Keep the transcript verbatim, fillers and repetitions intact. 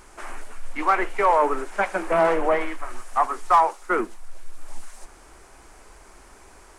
He went ashore with a secondary wave of assault troops.